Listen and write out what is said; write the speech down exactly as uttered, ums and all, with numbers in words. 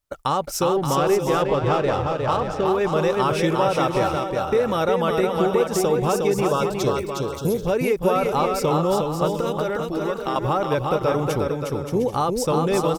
આપ સૌ મારે ત્યાં પધાર્યા, આપ સૌએ મને આશીર્વાદ આપ્યા, તે મારા માટે ખૂબ જ સૌભાગ્યની વાત છે. હું ફરી એકવાર આપ સૌનો અંતઃકરણપૂર્વક આભાર વ્યક્ત કરું છું. હું આપ સૌને